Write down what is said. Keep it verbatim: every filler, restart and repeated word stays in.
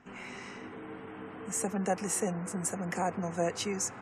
The seven deadly sins and seven cardinal virtues.